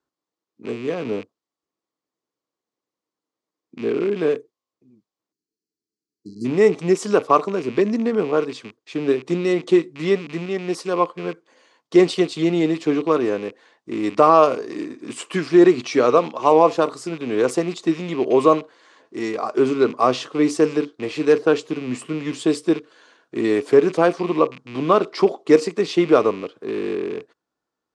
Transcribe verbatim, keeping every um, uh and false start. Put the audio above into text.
Ne yani. Ne öyle. Dinleyen nesil de farkındaysa ben dinlemiyorum kardeşim. Şimdi dinleyen ke diyen dinleyen nesile bakıyorum hep genç genç yeni yeni çocuklar yani. Eee, daha, eee, sütü üfleyerek içiyor adam. Hav Hav şarkısını dinliyor. Ya sen hiç dediğin gibi Ozan, eee, a özür dilerim, Aşık Veysel'dir, Neşet Ertaş'tır, Müslüm Gürses'tir, eee, Ferdi Tayfur'dur. La bunlar çok gerçekten şey bir adamlar. Eee